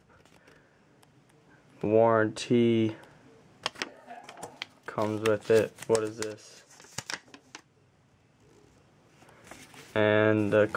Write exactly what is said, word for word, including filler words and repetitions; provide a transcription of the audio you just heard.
warranty comes with it. What is this? And the